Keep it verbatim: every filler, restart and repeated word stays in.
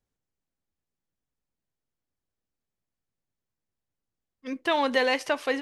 Então, o The Last of Us